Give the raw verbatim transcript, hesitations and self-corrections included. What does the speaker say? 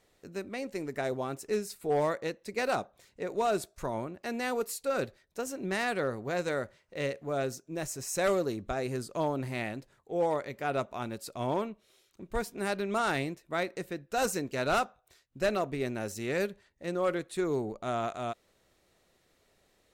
The main thing the guy wants is for it to get up. It was prone, and now it stood. It doesn't matter whether it was necessarily by his own hand or it got up on its own. The person had in mind, right, if it doesn't get up, then I'll be a Nazir in order to uh, uh,